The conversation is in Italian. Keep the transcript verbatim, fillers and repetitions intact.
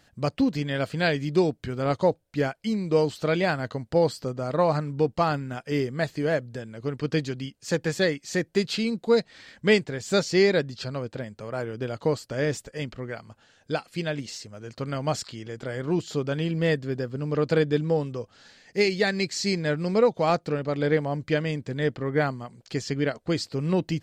battuti nella finale di doppio dalla coppia indo-australiana composta da Rohan Bopanna e Matthew Ebden con il punteggio di sette sei sette cinque, mentre stasera alle diciannove e trenta orario della costa est è in programma la finalissima del torneo maschile tra il russo Danil Medvedev, numero tre del mondo, e Jannik Sinner, numero quattro. Ne parleremo ampiamente nel programma che seguirà questo notiziario